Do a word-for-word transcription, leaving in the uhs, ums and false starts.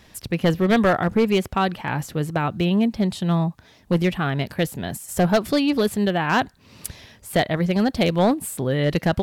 because remember, our previous podcast was about being intentional with your time at Christmas. So hopefully you've listened to that, set everything on the table, slid a couple